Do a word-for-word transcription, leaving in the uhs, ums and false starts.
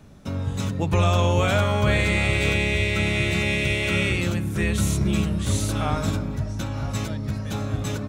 will blow away with this new sun.